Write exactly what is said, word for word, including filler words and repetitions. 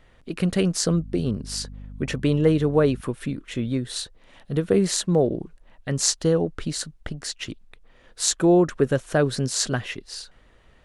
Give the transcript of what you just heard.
It contains some beans, which have been laid away for future use, and a very small and stale piece of pig's cheek, scored with a thousand slashes.